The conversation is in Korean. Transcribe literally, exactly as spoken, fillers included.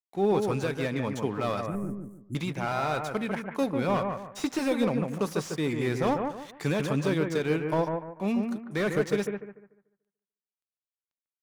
전자기한이 먼저 올라와서 미리 다 처리를 할 거고요. 실제적인 업무 프로세스에 의해서 그날 전자결제를 어, 음, 내가 결제를